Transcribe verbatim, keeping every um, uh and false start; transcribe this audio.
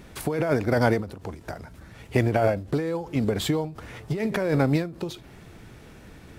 fuera del gran área metropolitana. Generará empleo, inversión y encadenamientos